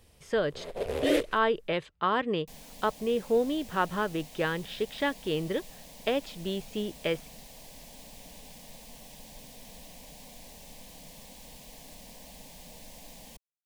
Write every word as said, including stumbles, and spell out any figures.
search P I F R ने अपने होमी भाभा विज्ञान शिक्षा केंद्र एच बी सी एस